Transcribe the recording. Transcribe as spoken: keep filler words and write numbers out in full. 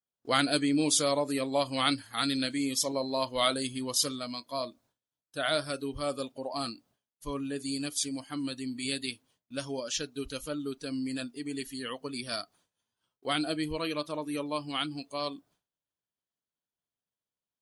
وعن أبي موسى رضي الله عنه عن النبي صلى الله عليه وسلم قال: تعاهدوا هذا القرآن فوالذي نفس محمد بيده له أشد تفلتا من الإبل في عقلها. وعن أبي هريرة رضي الله عنه قال: